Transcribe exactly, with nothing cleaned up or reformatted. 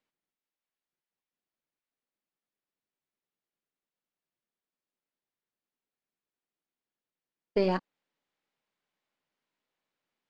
对呀。